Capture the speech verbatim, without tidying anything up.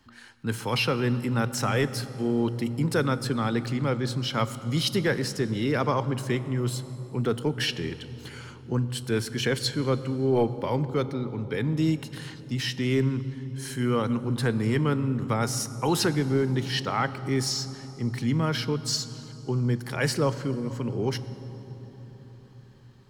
Eine Forscherin in einer Zeit, wo die internationale Klimawissenschaft wichtiger ist denn je, aber auch mit Fake News unter Druck steht. Und das Geschäftsführerduo Baumgörtel und Bendig, die stehen für ein Unternehmen, was außergewöhnlich stark ist im Klimaschutz und mit Kreislaufführung von Rohstoffen